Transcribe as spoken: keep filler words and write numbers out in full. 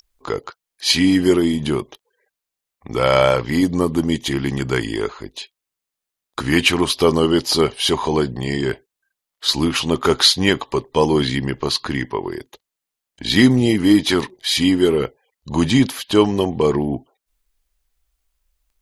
как, севера идет. Да, видно, до метели не доехать. К вечеру становится все холоднее. Слышно, как снег под полозьями поскрипывает. Зимний ветер севера гудит в темном бару.